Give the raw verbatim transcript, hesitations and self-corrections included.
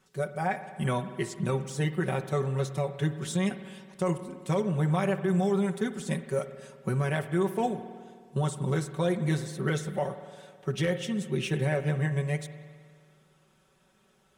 Cut back, you know, it's no secret. I told them, let's talk two percent. I told, told them we might have to do more than a two percent cut. We might have to do a four. Once Melissa Clayton gives us the rest of our projections, we should have them here in the next